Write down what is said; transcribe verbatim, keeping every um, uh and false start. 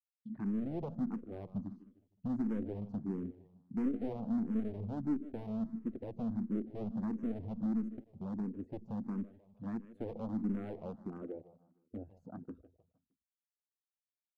Ich kann nur davon abraten, sich diese Version zu wählen. Wenn er an einer Hobbyform Bedeutung hat, dreizehn hat, jedes Gebäude interessiert sein kann, greift zur Originalauflage. Das ist einfach